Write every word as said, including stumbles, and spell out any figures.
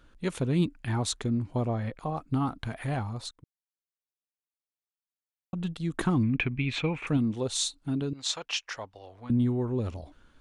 If it ain't asking what I ought not to ask, how did you come to be so friendless and in such trouble when you were little?